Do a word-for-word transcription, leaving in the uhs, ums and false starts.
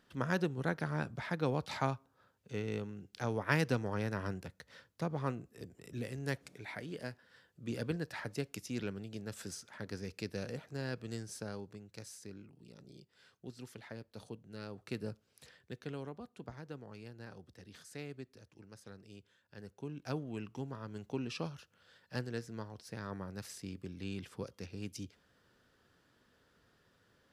ميعاد المراجعة بحاجة واضحة آمم، أو عادة معيّنة عندك. طبعًا آمم، لإنّك الحقيقة بيقابلنا تحديات كتير لمّا نيجي ننفّذ حاجة زي كده، إحنا بننسى وبنكسّل ويعني وظروف الحياة بتاخدنا وكده. لكن لو ربطته بعادة معيّنة أو بتاريخ ثابت، هتقول مثلًا إيه، أنا كل أول جمعة من كل شهر أنا لازم أقعد ساعة مع نفسي بالليل في وقت هادي